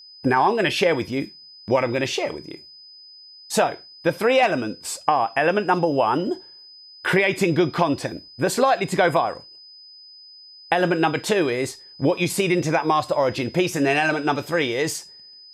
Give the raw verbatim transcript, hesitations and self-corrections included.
Now I'm going to share with you what I'm going to share with you. So the three elements are element number one, creating good content that's likely to go viral. Element number two is what you seed into that master origin piece. And then element number three is